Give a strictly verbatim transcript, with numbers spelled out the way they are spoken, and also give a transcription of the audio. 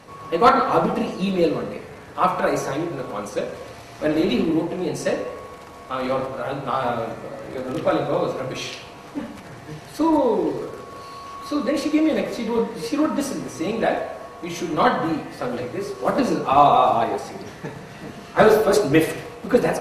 I got an arbitrary email one day after I sang in the concert. A lady who wrote to me and said, uh, your uh, your Ranupalinga was rubbish. so, so then she gave me an she wrote she wrote this in the saying that we should not be sung like this. What is this? Ah, ah, ah, you're singing. I was first miffed because that's